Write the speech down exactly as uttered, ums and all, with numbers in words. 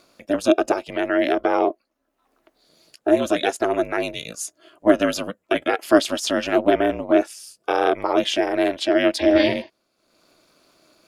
Like there was a, a documentary about, I think it was like Estelle in the nineties, where there was a, like that first resurgence of women with uh, Molly Shannon, Cheri Oteri.